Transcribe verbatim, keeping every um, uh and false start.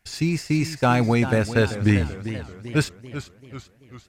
C C Skywave S S B. This, this, this, this.